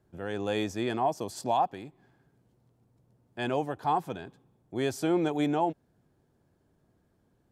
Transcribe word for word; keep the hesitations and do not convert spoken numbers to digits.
very lazy and also sloppy and overconfident. We assume that we know